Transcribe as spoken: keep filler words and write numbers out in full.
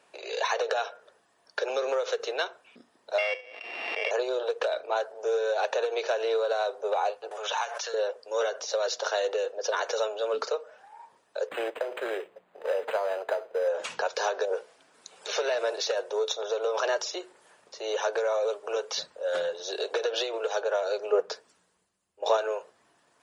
حدقة كنمرمر فتينا ريو لك ما بأكاديميكالي ولا ببعض بوجهات مورات سواء استخايد مثلا عتزم زملكتو تنتي كراوين كاب كاب تهاجر بفلا من الشيء دوت نزلوا مخناتي تي هاجر أغلوت قدب زي ولا هاجر أغلوت مخانو